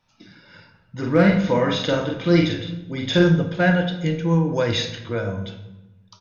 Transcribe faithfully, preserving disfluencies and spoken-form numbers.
The rainforests are depleted. We turn the planet into a waste ground.